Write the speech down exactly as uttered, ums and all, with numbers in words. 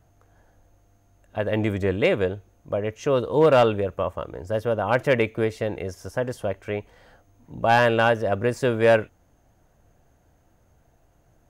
at the individual level, but it shows overall wear performance. That is why the Orchard equation is satisfactory. By and large, abrasive wear